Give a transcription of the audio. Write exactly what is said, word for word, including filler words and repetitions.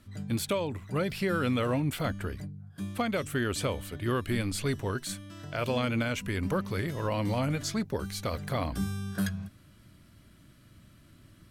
installed right here in their own factory. Find out for yourself at European Sleepworks, Adeline and Ashby in Berkeley, or online at sleepworks dot com.